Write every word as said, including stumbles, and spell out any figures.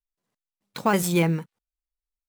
Troisième.